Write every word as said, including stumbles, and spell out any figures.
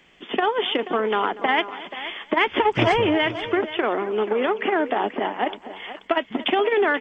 fellowship or not. That's that's okay. That's scriptural. We don't care about that. But the children are